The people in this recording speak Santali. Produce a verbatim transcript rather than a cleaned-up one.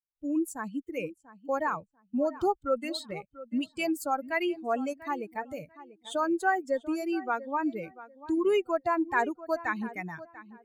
ᱯᱩᱱ ᱥᱟᱹᱦᱤᱛ ᱨᱮ ᱠᱚᱨᱟᱣ ᱢᱚᱫᱽᱫᱷᱚ ᱯᱨᱚᱫᱮᱥ ᱨᱮ ᱢᱤᱫᱴᱮᱱ ᱥᱚᱨᱠᱟᱨᱤ ᱦᱚᱲᱞᱮᱠᱷᱟ ᱞᱮᱠᱟᱛᱮ ᱥᱚᱧᱡᱚᱭ ᱡᱟᱹᱛᱤᱭᱟᱹᱨᱤ ᱵᱟᱜᱽᱣᱟᱱ ᱨᱮ ᱛᱩᱨᱩᱭ ᱜᱚᱴᱟᱝ ᱛᱟᱹᱨᱩᱵ ᱠᱚ ᱛᱟᱦᱮᱸ ᱠᱟᱱᱟ ᱾